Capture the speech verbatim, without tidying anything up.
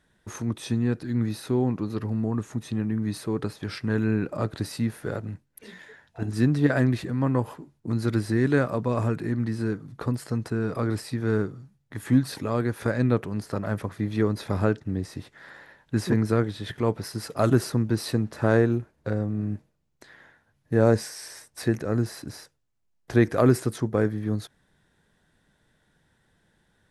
funktioniert irgendwie so und unsere Hormone funktionieren irgendwie so, dass wir schnell aggressiv werden. Dann sind wir eigentlich immer noch unsere Seele, aber halt eben diese konstante aggressive Gefühlslage verändert uns dann einfach, wie wir uns verhalten mäßig. Deswegen sage ich, ich glaube, es ist alles so ein bisschen Teil, ähm, ja, es zählt alles, es trägt alles dazu bei, wie wir uns